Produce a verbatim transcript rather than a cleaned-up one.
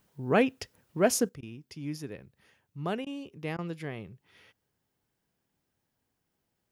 right recipe to use it in. Money down the drain.